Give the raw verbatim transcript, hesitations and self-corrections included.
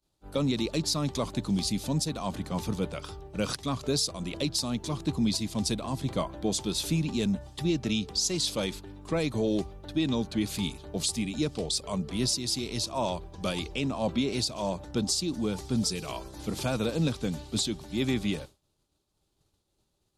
kan jy die Uitsaai Klagtekommissie van Suid-Afrika verwittig. Rig klagtes aan die Uitsaai Klagtekommissie van Suid-Afrika, posbus vier een twee drie ses vyf, Craig Hall twee nul twee vier, of stuur die e-pos aan b c c s a by n a b s a punt co punt z a. Vir verdere inligting besoek w w w punt